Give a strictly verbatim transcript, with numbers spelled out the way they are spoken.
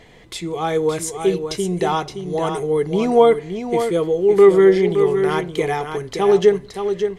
to iOS eighteen point one or newer. If you have an older version, you will not get Apple Intelligence.